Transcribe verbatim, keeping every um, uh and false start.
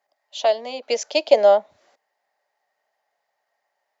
шальные пески кино